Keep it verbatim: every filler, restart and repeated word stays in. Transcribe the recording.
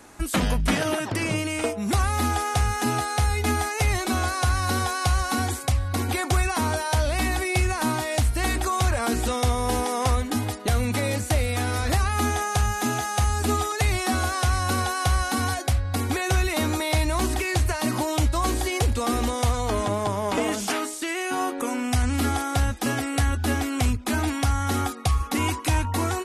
Son copiettini, mai nadie más que pueda darle vida a este corazón. Y aunque sea la soledad, me duele menos que estar juntos sin tu amor. Y yo sigo con ganas de tenerte en mi cama. Y que cuando